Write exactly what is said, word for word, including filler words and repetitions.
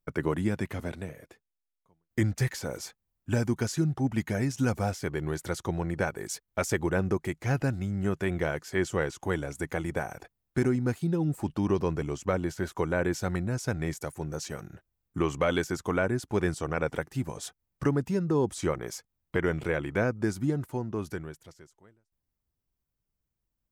Categoría de Cabernet. En Texas, la educación pública es la base de nuestras comunidades, asegurando que cada niño tenga acceso a escuelas de calidad. Pero imagina un futuro donde los vales escolares amenazan esta fundación. Los vales escolares pueden sonar atractivos, prometiendo opciones, pero en realidad desvían fondos de nuestras escuelas.